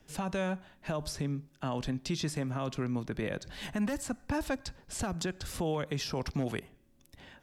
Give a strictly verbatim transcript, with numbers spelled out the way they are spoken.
Father helps him out and teaches him how to remove the beard. And that's a perfect subject for a short movie.